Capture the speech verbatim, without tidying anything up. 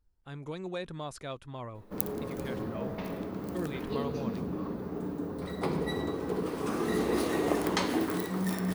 I'm going away to Moscow tomorrow, if you care to know. Early tomorrow morning.